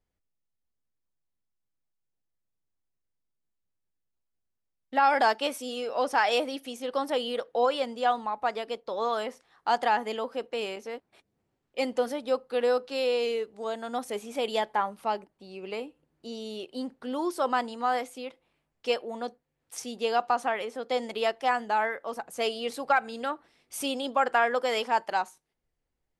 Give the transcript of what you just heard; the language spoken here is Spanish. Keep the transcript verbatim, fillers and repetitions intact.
La verdad que sí, o sea, es difícil conseguir hoy en día un mapa ya que todo es a través de los G P S. Entonces yo creo que, bueno, no sé si sería tan factible y incluso me animo a decir que uno, si llega a pasar eso, tendría que andar, o sea, seguir su camino sin importar lo que deja atrás.